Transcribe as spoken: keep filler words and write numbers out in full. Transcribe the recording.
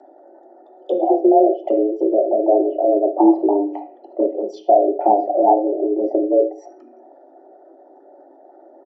It has managed to mitigate the damage over the past month, with its share price rising in recent weeks.